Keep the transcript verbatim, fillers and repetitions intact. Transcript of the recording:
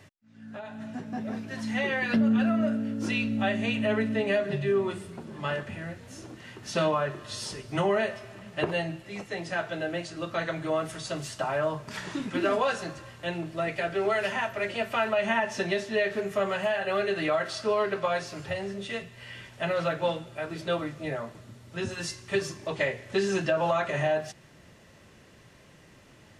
Uh, this hair, I don't, I don't know. See, I hate everything having to do with my appearance, so I just ignore it. And then these things happen that makes it look like I'm going for some style, but I wasn't. And like I've been wearing a hat, but I can't find my hats. And yesterday I couldn't find my hat. And I went to the art store to buy some pens and shit. And I was like, well, at least nobody, you know, this is because okay, this is a double lock I had.